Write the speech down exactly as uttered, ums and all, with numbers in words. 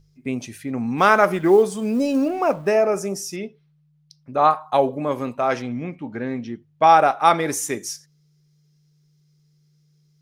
pente fino maravilhoso, nenhuma delas em si dá alguma vantagem muito grande para a Mercedes.